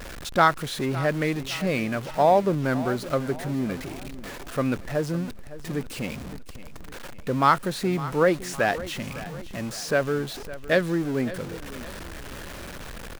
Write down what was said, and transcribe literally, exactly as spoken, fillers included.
aristocracy had made a chain of all the members of the community, from the peasant to the king. Democracy breaks that chain and severs every link of it.